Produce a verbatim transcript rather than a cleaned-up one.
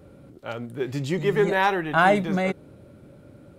Um, did you give him yeah, that, or did I he made?